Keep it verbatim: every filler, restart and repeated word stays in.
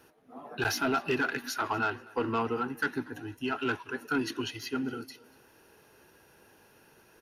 La sala era hexagonal, forma orgánica que permitía la correcta disposición de los dispositivos.